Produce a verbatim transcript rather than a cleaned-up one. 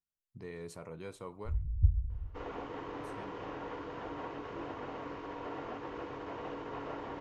de desarrollo de software. Sí.